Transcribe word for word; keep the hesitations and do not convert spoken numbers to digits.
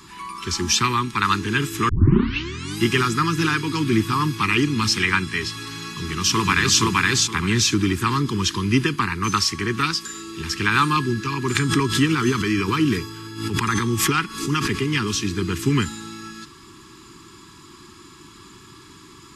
que se usaban para mantener flor y que las damas de la época utilizaban para ir más elegantes. Aunque no solo para eso, solo para eso, también se utilizaban como escondite para notas secretas en las que la dama apuntaba, por ejemplo, quién le había pedido baile, o para camuflar una pequeña dosis de perfume.